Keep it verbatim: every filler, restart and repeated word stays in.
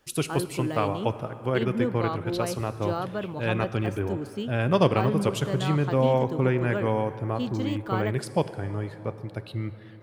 Coś posprzątała. O tak, bo jak do tej pory trochę czasu na to, e, na to nie było. E, no dobra, no to co, przechodzimy do kolejnego tematu i kolejnych spotkań. No i chyba tym takim